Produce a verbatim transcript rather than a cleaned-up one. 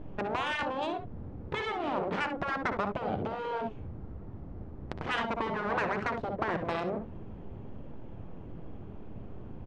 หน้านี้พี่หญิงทำตัวปกติดีใครจะไปรู้หรอว่าเขาคิดแบบนั้น